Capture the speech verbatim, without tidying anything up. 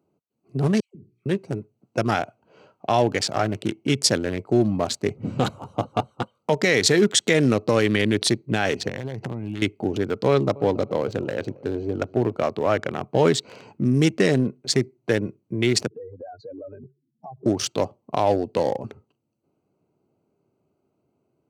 No niin, nythän tämä aukesi ainakin itselleni kummasti. Okei, se yksi kenno toimii nyt sitten näin. Se elektroni liikkuu siitä toiselta puolelta toiselle ja sitten se sieltä purkautuu aikanaan pois. Miten sitten niistä tehdään sellainen apusto autoon?